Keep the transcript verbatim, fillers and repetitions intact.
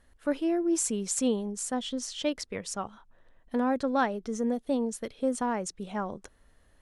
For here we see scenes such as Shakespeare saw, and our delight is in the things that his eyes beheld.